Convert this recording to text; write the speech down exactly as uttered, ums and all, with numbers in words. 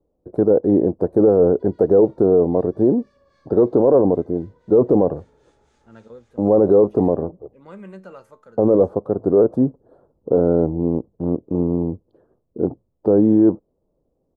كده ايه؟ انت كده انت جاوبت مرتين. انت جاوبت مرة ولا مرتين؟ جاوبت مرة. انا جاوبت وانا مرة جاوبت ماشي. مرة. المهم ان انت اللي هتفكر انا اللي دلوقتي. هفكر دلوقتي. أم... م- م- طيب.